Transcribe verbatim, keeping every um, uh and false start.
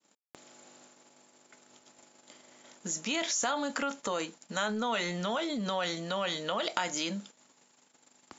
сбер самый крутой на ноль ноль ноль ноль ноль один